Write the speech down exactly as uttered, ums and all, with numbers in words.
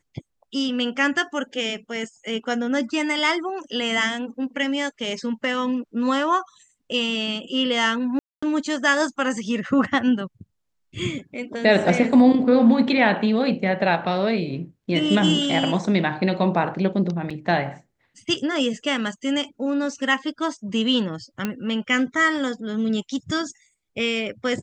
Y me encanta porque pues eh, cuando uno llena el álbum le dan un premio que es un peón nuevo, eh, y le dan mu- muchos dados para seguir jugando. Claro, entonces es Entonces, como un juego muy creativo y te ha atrapado y, y encima y, hermoso, me imagino, compartirlo con tus amistades. sí, no, y es que además tiene unos gráficos divinos. A mí me encantan los, los muñequitos, eh, pues